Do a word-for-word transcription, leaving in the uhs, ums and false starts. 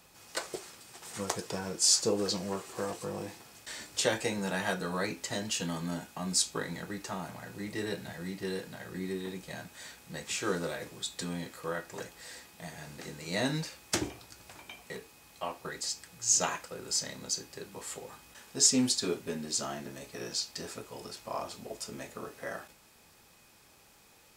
Look at that, it still doesn't work properly. Checking that I had the right tension on the on the spring every time. I redid it and I redid it and I redid it again. Make sure that I was doing it correctly. And in the end, it operates exactly the same as it did before. This seems to have been designed to make it as difficult as possible to make a repair.